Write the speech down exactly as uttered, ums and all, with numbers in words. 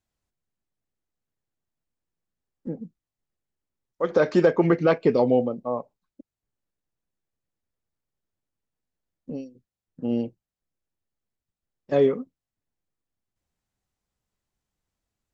قلت اكيد اكون متنكد عموما. اه. مم. مم. ايوه.